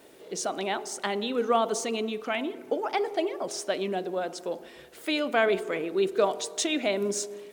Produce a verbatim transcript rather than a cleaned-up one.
is something else, and you would rather sing in Ukrainian or anything else that you know the words for, feel very free. We've got two hymns